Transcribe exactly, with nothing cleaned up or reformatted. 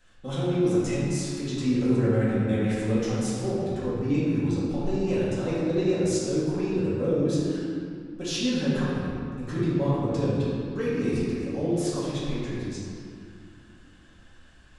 Not only was the tense, fidgety, over-American Mary Fuller transformed into a being who was a poppy and a tiger lily and a snow queen and a rose, but she and her company, including Mark McDermott, radiated the old Scottish patriotism.